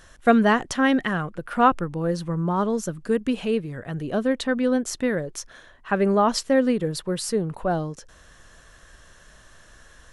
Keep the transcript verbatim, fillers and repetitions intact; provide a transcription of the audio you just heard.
From that time out, the Cropper Boys were models of good behavior, and the other turbulent spirits, having lost their leaders, were soon quelled.